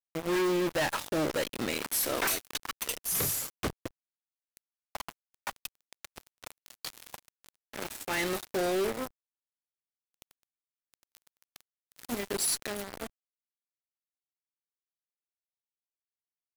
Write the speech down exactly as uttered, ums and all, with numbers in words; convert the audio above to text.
through that hole that you made. So like this. I'll find the hole. You're just gonna